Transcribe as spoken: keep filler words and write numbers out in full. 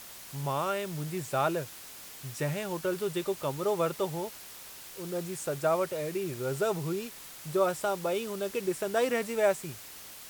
मां ऐं मुंहिंजी ज़ाल जंहिं होटल जो जेको कमिरो वरितो हो, उन जी सजावट अहिड़ी गज़ब हुई, जो असां ॿई हुन खे ॾिसंदा ई रहिजी वियासीं।